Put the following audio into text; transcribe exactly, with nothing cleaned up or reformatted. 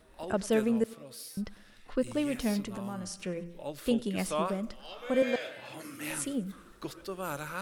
Observing the wind, quickly returned to the monastery, thinking as he went what it looked scene.